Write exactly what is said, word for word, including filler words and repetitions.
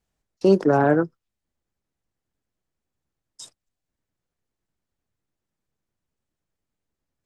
Sí, claro.